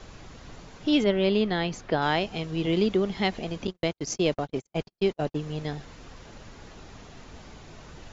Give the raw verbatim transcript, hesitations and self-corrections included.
He is a really nice guy, and we really don't have anything bad to say about his attitude or demeanor.